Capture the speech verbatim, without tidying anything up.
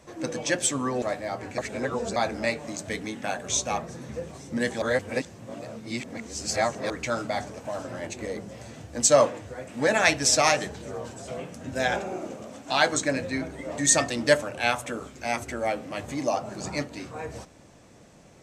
But the G I P S A rule right now, because the integral is trying to make these big meat packers stop manipulating, you return back to the farm and ranch gate. And so when I decided that I was going to do do something different after after I, my feedlot was empty,